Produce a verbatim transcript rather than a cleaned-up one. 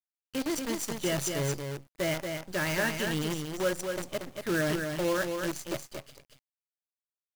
It has been suggested that Diogenes was an Epicurean or a skeptic.